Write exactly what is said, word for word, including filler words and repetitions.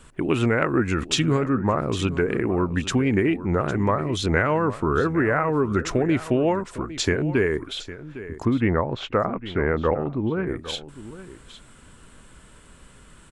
It was an average of two hundred miles a day, or between eight and nine miles an hour for every hour of the twenty-four for ten days, including all stops and all delays.